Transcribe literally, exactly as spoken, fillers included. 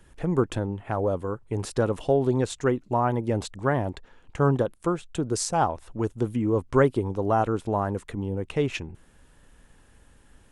Pemberton, however, instead of holding a straight line against Grant, turned at first to the south with the view of breaking the latter's line of communication.